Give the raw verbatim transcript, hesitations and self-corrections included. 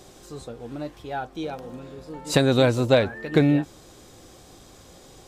治水，我们的田啊地啊，我们都是现在都还是在跟